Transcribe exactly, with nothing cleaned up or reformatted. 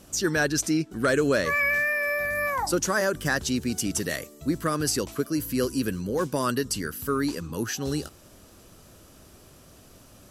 Your Majesty right away. So try out CatGPT today. We promise you'll quickly feel even more bonded to your furry, emotionally